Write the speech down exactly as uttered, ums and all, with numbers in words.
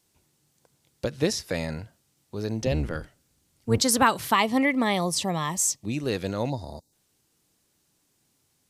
But this fan was in Denver. Which is about five hundred miles from us. We live in Omaha.